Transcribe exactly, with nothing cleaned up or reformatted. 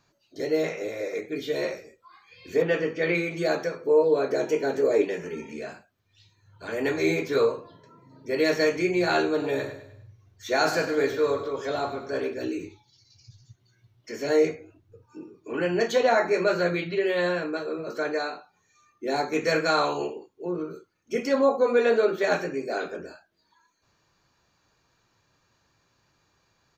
जॾहिं हिकिड़ी शइ ज़हन ते चढ़ी ईंदी आहे त पोइ उहा जाते काथे आई नज़र ईंदी आहे। हाणे हिन में ईअं थियो जॾहिं असांजे दीनी आलमनि सियासत में शोर तो ख़िलाफ़त तहरीक हली त साईं हुननि न छॾिया की मज़हबी ॾिण असांजा या की दरगाहूं जिते मौक़ो मिलंदो सियासत जी ॻाल्हि कंदा।